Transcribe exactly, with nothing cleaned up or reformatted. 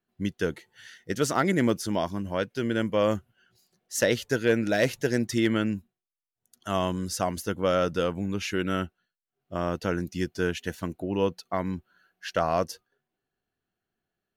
Mittag etwas angenehmer zu machen. Heute mit ein paar seichteren, leichteren Themen. Am Samstag war ja der wunderschöne, äh, talentierte Stefan Godot am Start.